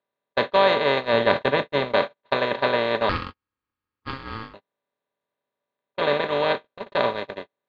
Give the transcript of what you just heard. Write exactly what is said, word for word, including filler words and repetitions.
แต่ก้อยเองอะอยากจะได้ธีมแบบทะเลๆหน่อย ก็เลยไม่รู้ว่า เอ๊ะ จะเอาไงกันดี?